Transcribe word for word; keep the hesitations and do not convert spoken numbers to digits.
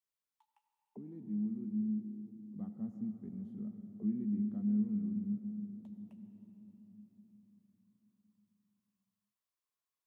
Orílẹ̀-èdè wo ló ní Bakassi Peninsula? Orílẹ̀-èdè Cameroon ló ní.